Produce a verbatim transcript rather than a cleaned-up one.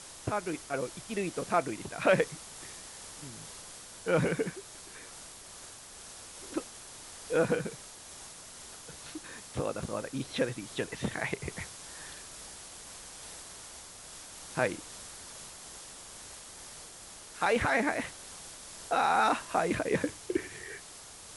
三塁、あの一塁と三塁でした。はい。そうだそうだ、一緒です、一緒です。はい。はい。はいはいはい。ああ、はいはいはい。